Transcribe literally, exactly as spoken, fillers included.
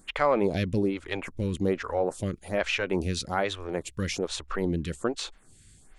Colony, I believe, interposed Major Oliphant, half shutting his eyes with an expression of supreme indifference.